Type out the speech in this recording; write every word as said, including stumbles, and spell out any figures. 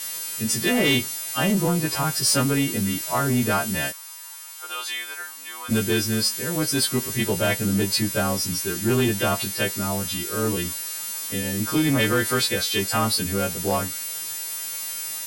And today, I am going to talk to somebody in the R E dot net. For those of you that are new in the business, there was this group of people back in the mid two thousands that really adopted technology early, and including my very first guest, Jay Thompson, who had the blog